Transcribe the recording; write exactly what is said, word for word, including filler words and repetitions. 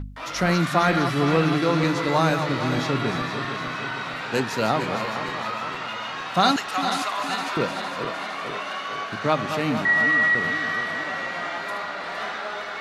Trained fighters were willing to go against Goliath because they're so big. They'd say, I'll go. Finally, Thomas saw that quit. He probably shamed him.